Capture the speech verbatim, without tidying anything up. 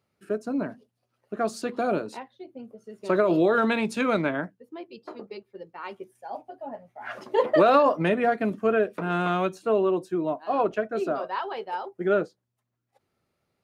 fits in there. Look how sick that is. I actually think this is So I got a Warrior Mini two in there. This might be too big for the bag itself, but go ahead and try it. Well, maybe I can put it. No, it's still a little too long. Oh, check this you out. Go that way, though. Look at this.